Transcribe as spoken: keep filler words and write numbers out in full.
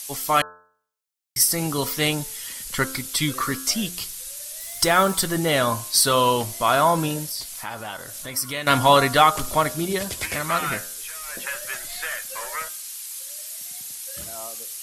will find a single thing to, to critique down to the nail. So, by all means, have at her. Thanks again. I'm Holiday Doc with Quantic Media, and I'm out of here.